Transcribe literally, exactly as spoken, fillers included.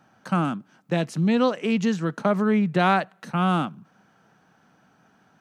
com. That's middle ages recovery dot com.